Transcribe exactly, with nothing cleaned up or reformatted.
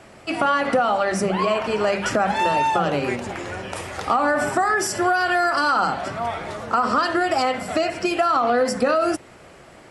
Five dollars in Yankee Lake Truck Night money. Our first runner-up, one hundred fifty dollars goes